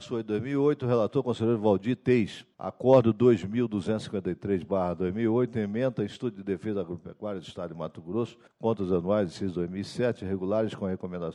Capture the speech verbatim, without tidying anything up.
de dois mil e oito, relator conselheiro Valdir Teis. Acordo dois mil duzentos e cinquenta e três barra dois mil e oito, ementa Instituto de Defesa Agropecuária do Estado de Mato Grosso, contas anuais de dois mil e sete, regulares com recomendações